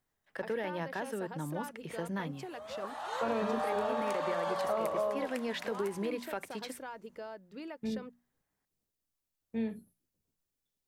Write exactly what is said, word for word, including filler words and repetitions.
которые они оказывают на мозг и сознание. Внутривенное нейробиологическое тестирование, чтобы измерить фактически...